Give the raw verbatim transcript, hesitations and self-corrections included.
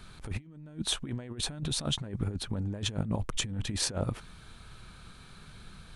For human notes, we may return to such neighbourhoods when leisure and opportunity serve.